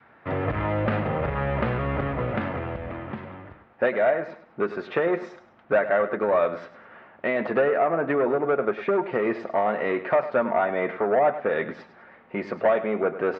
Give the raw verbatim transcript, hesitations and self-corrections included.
Hey guys, this is Chase, that guy with the gloves, and today I'm going to do a little bit of a showcase on a custom I made for Wadfigs. He supplied me with this